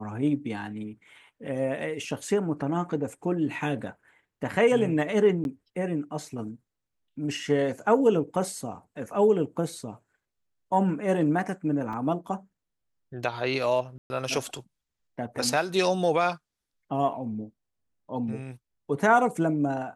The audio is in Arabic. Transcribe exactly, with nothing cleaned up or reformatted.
رهيب يعني. آه، الشخصية متناقضة في كل حاجة. تخيل ان مم. ايرين ايرين اصلا مش في اول القصة في اول القصة ام ايرين ماتت من العمالقة. ده حقيقي، اه ده انا شفته. بس كانت هل دي امه بقى؟ اه امه امه مم. وتعرف لما